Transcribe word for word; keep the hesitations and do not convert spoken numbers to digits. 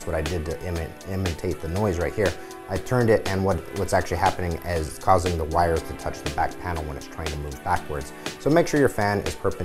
What I did to imi imitate the noise right here, I turned it, and what, what's actually happening is it's causing the wires to touch the back panel when it's trying to move backwards. So make sure your fan is perpendicular